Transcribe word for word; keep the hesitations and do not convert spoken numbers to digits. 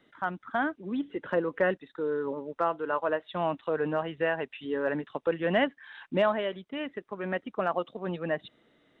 tram-train, oui, c'est très local puisqu'on vous parle de la relation entre le Nord-Isère et puis euh, la métropole lyonnaise, mais en réalité, cette problématique, on la retrouve au niveau national.